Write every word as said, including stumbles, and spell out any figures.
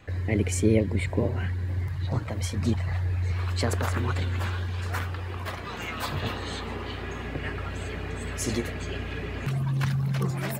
Алексея Гуськова. Он там сидит. Сейчас посмотрим. Сидит.